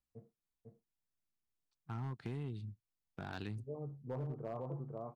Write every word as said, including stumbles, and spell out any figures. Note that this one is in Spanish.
Ah, ok. Vale. Vos, vos a tu trabajo, vos a tu trabajo.